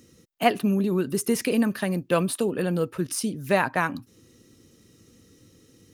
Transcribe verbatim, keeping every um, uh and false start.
alt muligt ud. Hvis det skal ind omkring en domstol eller noget politi hver gang